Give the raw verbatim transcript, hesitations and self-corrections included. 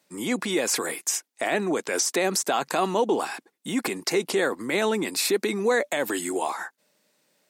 U P S rates. And with the Stamps dot com mobile app, you can take care of mailing and shipping wherever you are.